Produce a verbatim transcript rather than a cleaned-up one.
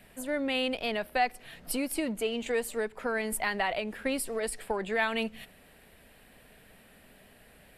remain in effect due to dangerous rip currents and that increased risk for drowning.